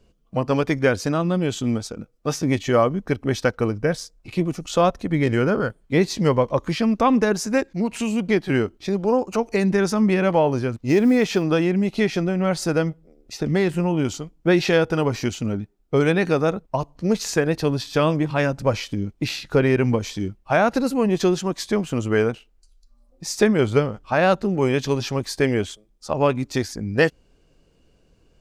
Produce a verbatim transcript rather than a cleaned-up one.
Matematik dersini anlamıyorsun mesela. Nasıl geçiyor abi? kırk beş dakikalık ders. iki buçuk saat gibi geliyor değil mi? Geçmiyor bak. Akışın tam dersi de mutsuzluk getiriyor. Şimdi bunu çok enteresan bir yere bağlayacağız. yirmi yaşında, yirmi iki yaşında üniversiteden işte mezun oluyorsun ve iş hayatına başlıyorsun Ali. Ölene kadar altmış sene çalışacağın bir hayat başlıyor. İş kariyerin başlıyor. Hayatınız boyunca çalışmak istiyor musunuz beyler? İstemiyoruz değil mi? Hayatın boyunca çalışmak istemiyorsun. Sabah gideceksin. Ne